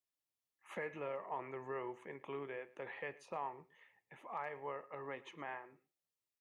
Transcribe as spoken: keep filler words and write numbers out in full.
"Fiddler on the Roof" included the hit song "If I Were a Rich Man".